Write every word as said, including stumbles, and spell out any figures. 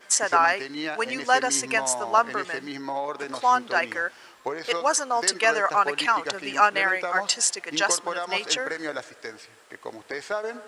said I, when you led us against the lumberman, the Klondiker, it wasn't altogether on account of the unerring artistic adjustment of nature.